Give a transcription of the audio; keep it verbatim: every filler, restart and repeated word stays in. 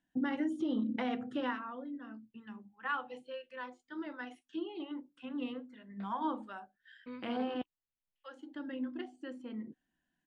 Mas assim, é porque a aula ina- inaugural vai ser grátis também, mas quem, en- quem entra nova, Uhum. fosse também não precisa ser.